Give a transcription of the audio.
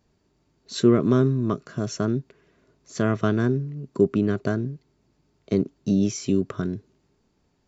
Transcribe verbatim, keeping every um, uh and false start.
Suratman Markasan Saravanan Gopinathan and Yee Siew Pun